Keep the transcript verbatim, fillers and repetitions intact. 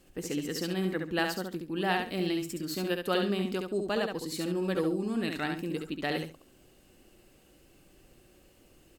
especialización en reemplazo articular en la institución que actualmente ocupa la posición número uno en el ranking de hospitales